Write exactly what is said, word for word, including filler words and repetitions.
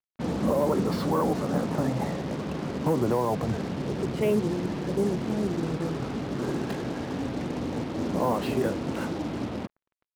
Oh, look at the swirls in that thing. Hold the door open. It's changing. I didn't find you. Oh, shit.